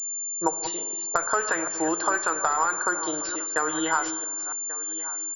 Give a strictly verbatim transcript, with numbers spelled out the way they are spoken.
目前，特區政府推進大灣區建設有以下事項。